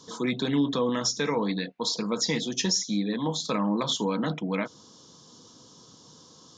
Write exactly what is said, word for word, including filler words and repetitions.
fu ritenuto un asteroide. Osservazioni successive mostrarono la sua natura